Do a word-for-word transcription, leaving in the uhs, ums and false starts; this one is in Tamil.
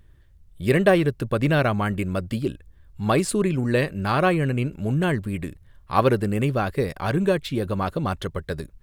இரண்டாயிரத்து பதினாறாம் ஆண்டின் மத்தியில், மைசூரில் உள்ள நாராயணனின் முன்னாள் வீடு அவரது நினைவாக அருங்காட்சியகமாக மாற்றப்பட்டது.